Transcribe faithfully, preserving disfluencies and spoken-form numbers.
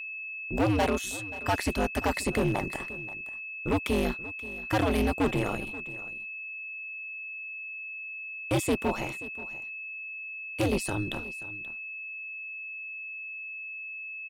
Gummerus kaksituhattakaksikymmentä. Lukija Karoliina Kudioi. Esipuhe Elisondo.